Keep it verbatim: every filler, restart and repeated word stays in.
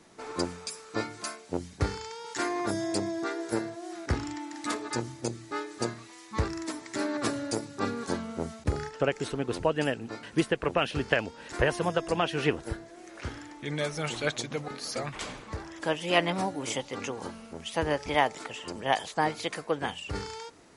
Rekli su mi, gospodine, vi ste promašili temu. Pa ja sam onda promašio život. I ne znam šta će da bude sam. Kaže, ja ne mogu više te čuvam. Šta da ti radi, kaže, snađi se kako znaš.